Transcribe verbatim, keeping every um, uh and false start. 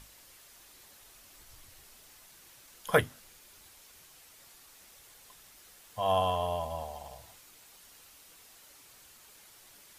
はい。あ